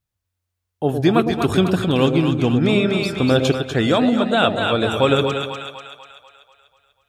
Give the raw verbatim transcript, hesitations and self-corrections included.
עובדים על פיתוחים טכנולוגיים דומים, זאת אומרת שכיום הוא מדע, אבל יכול להיות